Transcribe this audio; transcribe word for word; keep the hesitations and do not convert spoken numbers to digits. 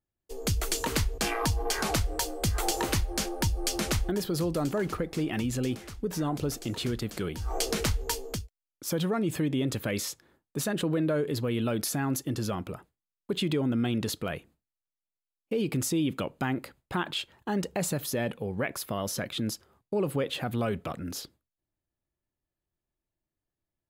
And this was all done very quickly and easily with Xampl's intuitive G U I. So to run you through the interface, the central window is where you load sounds into Xampler, which you do on the main display. Here you can see you've got bank, patch, and S F Z or rex file sections, all of which have load buttons.